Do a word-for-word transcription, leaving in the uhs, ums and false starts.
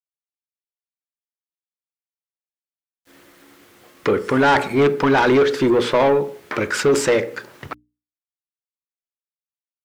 Pois, põe lá, põe lá ali este figosol para que se ele seque.